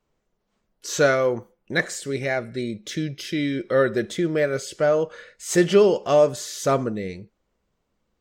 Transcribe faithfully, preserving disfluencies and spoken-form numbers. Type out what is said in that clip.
So next we have the two two or the two mana spell Sigil of Summoning.